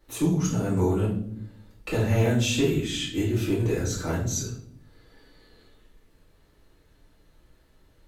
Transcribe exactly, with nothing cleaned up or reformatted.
tusinder af månen kan herren Shesh ikke finde deres grænse.